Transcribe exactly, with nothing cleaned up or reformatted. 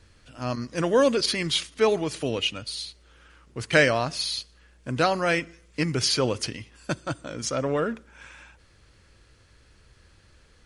Um, in a world that seems filled with foolishness, with chaos, and downright imbecility. Is that a word?